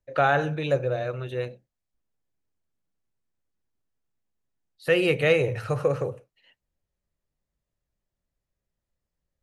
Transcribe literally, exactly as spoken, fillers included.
काल भी लग रहा है मुझे। सही है क्या ये?